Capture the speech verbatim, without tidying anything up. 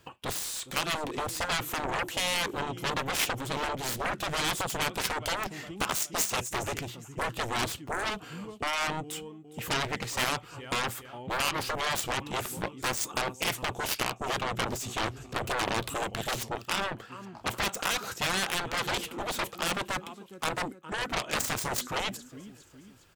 das gerade im Sinne von Loki und WandaVision, wo es um dieses Multiverse und so weiter schon ging, das ist jetzt tatsächlich Multiverse pur und ich freue mich wirklich sehr auf Marvel Studios What If, das am elften August starten wird und werde sicher dann genau darüber berichten. Ah, auf Platz acht, ja, ein Bericht, Ubisoft arbeitet an dem Über Assassin's Creed.